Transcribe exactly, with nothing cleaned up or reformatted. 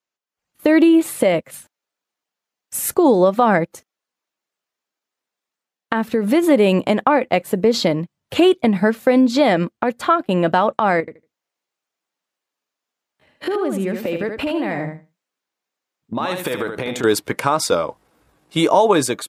thirty-six. School of Art. After visiting an art exhibition, Kate and her friend Jim are talking about art. Who is your favorite painter? My favorite painter is Picasso. He always expresses